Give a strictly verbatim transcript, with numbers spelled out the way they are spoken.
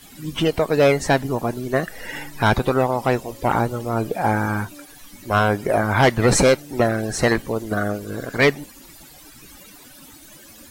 video ito, kagaya ng sabi ko kanina, uh, tutulungan ko kayo kung paano mag uh, mag uh, hard reset ng cellphone ng Redmi